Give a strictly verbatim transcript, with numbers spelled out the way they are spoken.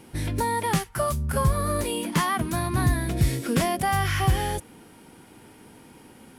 まだここにあるまま触れたはず